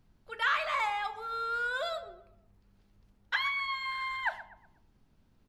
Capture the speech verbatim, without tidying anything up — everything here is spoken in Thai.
กูได้แล้วมึง